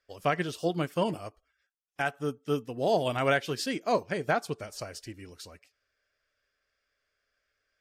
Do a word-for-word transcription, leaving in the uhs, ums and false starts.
Well, if I could just hold my phone up at the, the, the wall and I would actually see, oh, hey, that's what that size T V looks like.